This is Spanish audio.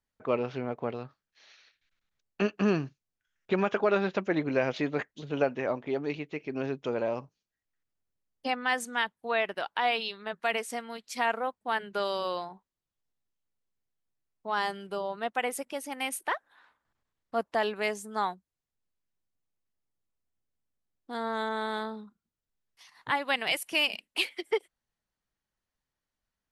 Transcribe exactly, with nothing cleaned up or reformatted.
Me acuerdo, sí me acuerdo. ¿Qué más te acuerdas de esta película? Así res- resultante, aunque ya me dijiste que no es de tu agrado. ¿Qué más me acuerdo? Ay, me parece muy charro cuando, cuando, me parece que es en esta, o tal vez no. Ah, ay, bueno, es que